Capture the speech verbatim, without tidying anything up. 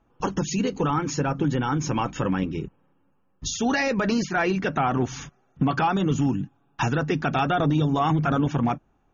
और तफसीर कुरान सिरातुल जनान समात फरमाएंगे। सूरह बनी इसराइल का तारुफ, मकाम नुज़ूल। हजरत कतादा रज़ियल्लाहु तआला अन्हु फरमाते